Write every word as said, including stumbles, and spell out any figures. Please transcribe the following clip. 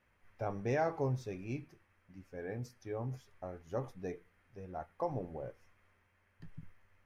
També ha aconseguit diferents triomfs als Jocs de la Commonwealth.